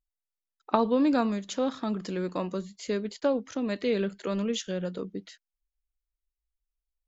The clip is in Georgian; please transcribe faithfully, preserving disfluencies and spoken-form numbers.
ალბომი გამოირჩევა ხანგრძლივი კომპოზიციებით და უფრო მეტი ელექტრონული ჟღერადობით.